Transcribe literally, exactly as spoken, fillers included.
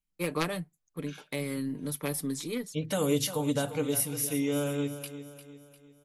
E agora, por, en- é, nos próximos dias? Então, eu ia te convidar pra ver se você ia